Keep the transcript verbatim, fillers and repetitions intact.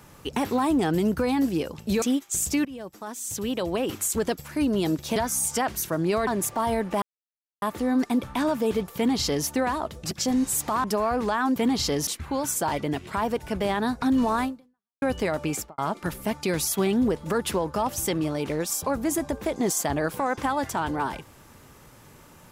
At Langham in Grandview, your Studio Plus suite awaits with a premium kit. Just steps from your inspired bath. bathroom and elevated finishes throughout. Kitchen, spa, door, lounge finishes, poolside in a private cabana, unwind. Your therapy spa, perfect your swing with virtual golf simulators, or visit the fitness center for a Peloton ride.